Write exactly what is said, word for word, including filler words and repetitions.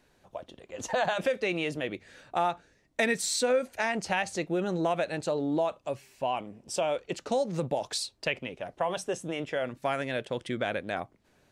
Watch it, dickheads. fifteen years maybe. Uh, and it's so fantastic. Women love it, and it's a lot of fun. So it's called the box technique. I promised this in the intro, and I'm finally going to talk to you about it now.